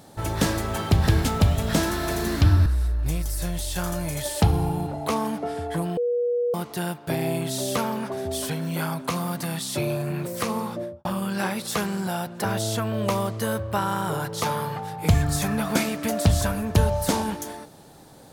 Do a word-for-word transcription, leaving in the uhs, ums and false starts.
你曾像一束光，融我的悲伤，炫耀过的幸福，后来成了打响我的巴掌。以前的回忆变成上瘾的痛。